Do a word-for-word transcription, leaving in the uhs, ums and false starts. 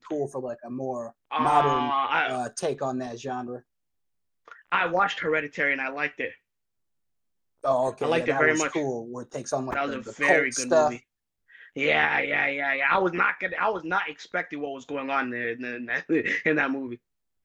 cool for like a more modern uh, I, uh, take on that genre. I watched Hereditary and I liked it. Oh, okay. I liked yeah, it very much. Cool. Where it takes on like that was the, a the very good stuff. movie. Yeah, yeah, yeah, yeah. I was not gonna. I was not expecting what was going on there in, in, that, in that movie.